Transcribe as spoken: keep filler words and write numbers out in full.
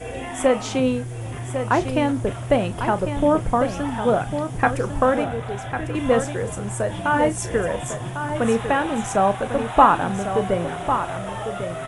said she. I can't but think how the poor parson looked after parting with his pretty mistress in such high spirits when he found himself at the bottom of the dam.